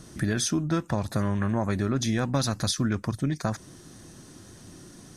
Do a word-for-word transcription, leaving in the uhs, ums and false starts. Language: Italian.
I del Sud portano una nuova ideologia basata sulle opportunità